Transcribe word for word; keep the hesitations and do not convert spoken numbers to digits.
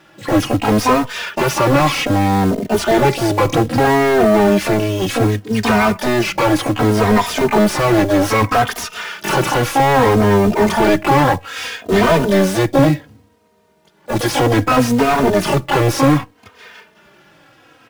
un truc comme ça, là ça marche, mais parce que les mecs ils se battent au point, ou ils font, ils font du karaté, je sais pas, des trucs comme des arts martiaux comme ça, il y a des impacts très très forts euh, entre les corps, et là avec des épées, où t'es sur des passes d'armes, des trucs comme ça,